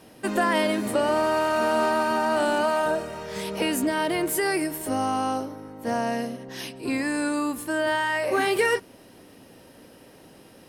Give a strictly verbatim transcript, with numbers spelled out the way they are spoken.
Fighting for is not until you fall that you fly. When you